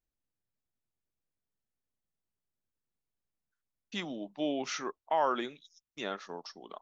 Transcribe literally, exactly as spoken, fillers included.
第五部是二零一一年时候出的，